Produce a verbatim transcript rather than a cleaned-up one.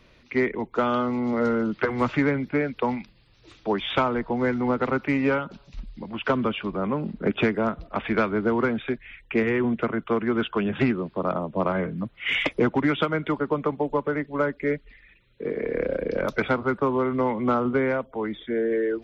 que o can eh, ten un accidente, entón pois sale con el nunha carretilla buscando axuda, non? E chega á cidade de Ourense, que é un territorio descoñecido para, para el, non? E curiosamente o que conta un pouco a película é que eh, a pesar de todo el no, na aldea, pois é eh,